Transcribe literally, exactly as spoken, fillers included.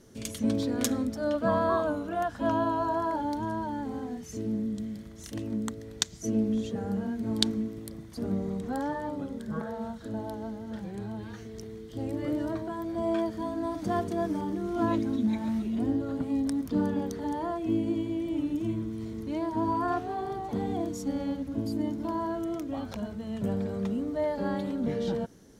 שים שלום טובה וברכה, שים, שים, שים שלום טובה וברכה. כי ביום פניך נתת לנו אדוני אלוהינו דרך חיים, ואהבת חסד וצדקה וברכה ורחמים ורעים בשלום.